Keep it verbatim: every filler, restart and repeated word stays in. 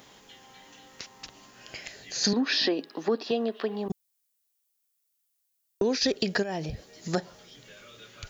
Слушай, вот я не понимаю. Тоже играли в